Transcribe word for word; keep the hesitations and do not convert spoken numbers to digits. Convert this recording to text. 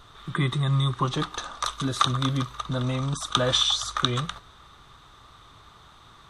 creating a new project. Let's give it the name splash screen.